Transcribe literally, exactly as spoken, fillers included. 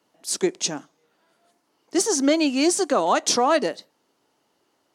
scripture. This is many years ago. I tried it.